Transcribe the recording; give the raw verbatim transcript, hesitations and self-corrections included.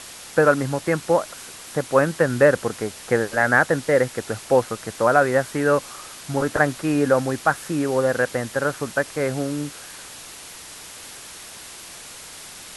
pero al mismo tiempo se puede entender, porque que de la nada te enteres que tu esposo, que toda la vida ha sido muy tranquilo, muy pasivo, de repente resulta que es un